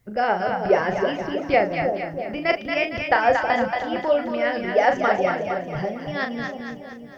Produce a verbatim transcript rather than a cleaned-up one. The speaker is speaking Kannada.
ಗ ಬ್ಯಾಸಗಿ ಸೂಟ್ಯಾಗ ದಿನಕ್ಕೆ ಎಂಟು ತಾಸ ನನ್ನ ಕೀಬೋರ್ಡ್ ಮ್ಯಾಲ್ ರಿಯಾಜ್ ಮಾಡ್ಯಾನ ಧನ್ಯ ಅನಿಸ್ತು.